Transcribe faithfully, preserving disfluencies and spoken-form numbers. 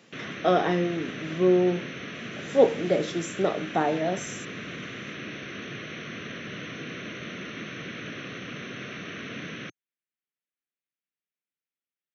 uh I will hope that she's not biased.